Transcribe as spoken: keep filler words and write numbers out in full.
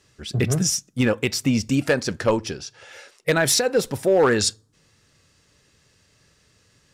Mm-hmm. It's this, you know, it's these defensive coaches. And I've said this before is